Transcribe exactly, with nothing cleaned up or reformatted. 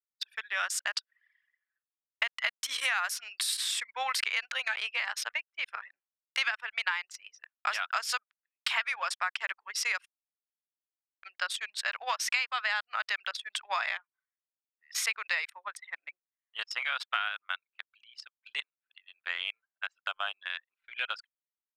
selvfølgelig også, at, at, at de her sådan, symbolske ændringer ikke er så vigtige for hende. Det er i hvert fald min egen tese. Og, ja. og så kan vi jo også bare kategorisere dem, der synes, at ord skaber verden, og dem, der synes, ord er sekundære i forhold til handling. Jeg tænker også bare, at man kan blive så blind, fordi det er en vane. Altså, der var en, øh, en følger, der skrev